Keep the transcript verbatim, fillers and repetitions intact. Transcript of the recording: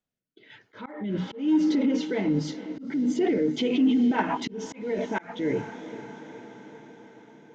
Cartman flees to his friends, who consider taking him back to the cigarette factory.